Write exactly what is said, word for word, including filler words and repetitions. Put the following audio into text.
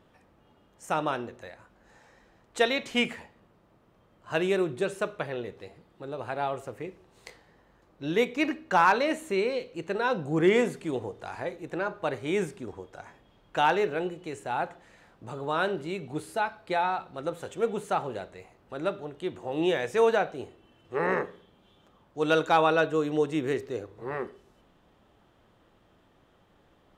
सामान्यतया। चलिए ठीक है, हरियर उज्जर सब पहन लेते हैं, मतलब हरा और सफ़ेद, लेकिन काले से इतना गुरेज क्यों होता है, इतना परहेज क्यों होता है? काले रंग के साथ भगवान जी गुस्सा क्या, मतलब सच में गुस्सा हो जाते हैं? मतलब उनकी भौंगियाँ ऐसे हो जाती हैं, वो ललका वाला जो इमोजी भेजते हैं,